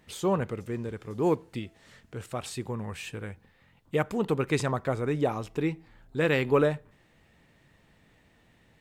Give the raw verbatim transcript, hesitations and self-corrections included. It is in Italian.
persone, per vendere prodotti, per farsi conoscere. E appunto perché siamo a casa degli altri, le regole